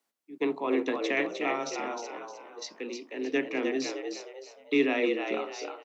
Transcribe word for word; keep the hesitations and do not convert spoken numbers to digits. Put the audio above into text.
You can call it a chat class, or basically another term is derived class.